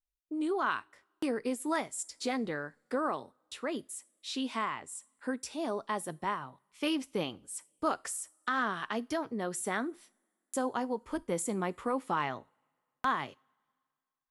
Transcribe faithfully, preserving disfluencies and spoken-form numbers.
Nuak. Here is list. Gender, girl. Traits, she has. Her tail as a bow. Fave things. Books. Ah, I don't know, Semth. So I will put this in my profile. I.